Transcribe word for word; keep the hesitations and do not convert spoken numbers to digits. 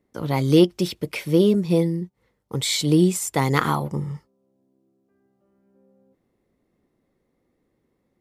oder leg dich bequem hin und schließ deine Augen.